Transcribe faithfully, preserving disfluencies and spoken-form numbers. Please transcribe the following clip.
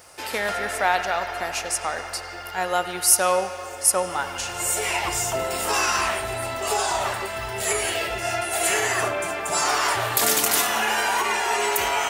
Take care of your fragile, precious heart. I love you so, so much. Six, five, four, three, two, one.